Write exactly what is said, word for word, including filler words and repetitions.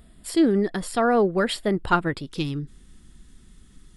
Soon a sorrow worse than poverty came.